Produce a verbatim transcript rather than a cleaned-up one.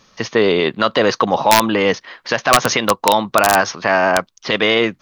este, no te ves como homeless, o sea, estabas haciendo compras, o sea, se ve